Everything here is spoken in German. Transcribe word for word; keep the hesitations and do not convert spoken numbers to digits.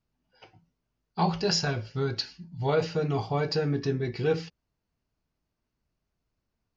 Auch deshalb wird Wolfe noch heute mit dem Begriff